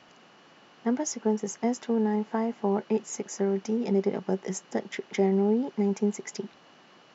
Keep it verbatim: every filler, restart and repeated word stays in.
Number sequence IS S two nine five four eight six Zero D and Date of birth IS Third January nineteen sixty